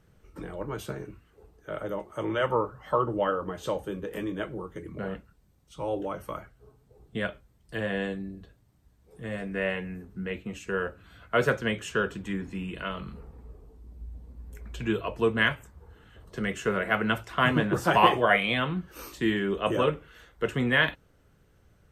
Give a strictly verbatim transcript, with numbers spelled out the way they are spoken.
Now, what am I saying? I don't, I don't ever hardwire myself into any network anymore. Right. It's all Wi-Fi. Yep. And, and then making sure, I always have to make sure to do the, um, to do upload math, to make sure that I have enough time in the right. spot where I am to upload. Yep. Between that